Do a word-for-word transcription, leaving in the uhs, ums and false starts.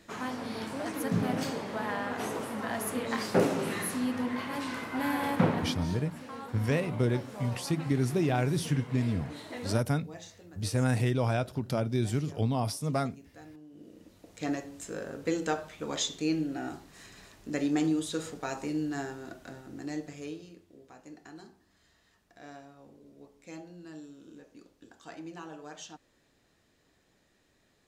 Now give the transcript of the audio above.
بتذكر وبأصير أحكي سيد الحنان. Baştan ve böyle yüksek bir hızda yerde sürükleniyor. Zaten biz hemen Halo Hayat Kurtardı yazıyoruz. Onu aslında ben كانت build up لورشتين نريمان يوسف وبعدين منال بهي وبعدين أنا وكان القائمين على الورشة